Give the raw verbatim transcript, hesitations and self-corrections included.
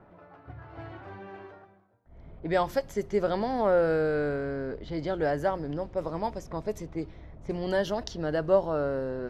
Et bien en fait c'était vraiment, euh, j'allais dire le hasard, mais non pas vraiment, parce qu'en fait c'était c'est mon agent qui m'a d'abord euh,